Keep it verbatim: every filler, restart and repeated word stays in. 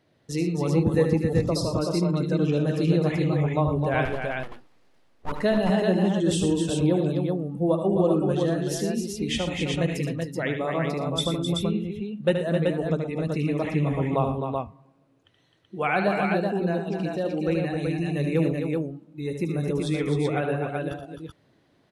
ونبذة مختصرة من ترجمته رحمه الله تعالى. وكان هذا المجلس اليوم هو أول المجالس في شرح المتن وعبارات المصنف بدءا بمقدمته رحمه الله. وعلى أن يكون الكتاب بين أيدينا اليوم ليتم توزيعه على